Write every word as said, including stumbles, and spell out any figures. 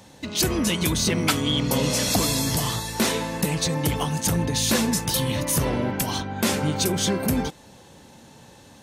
真的有些迷蒙。滚吧，带着你肮脏的身体走吧，你就是蝴蝶。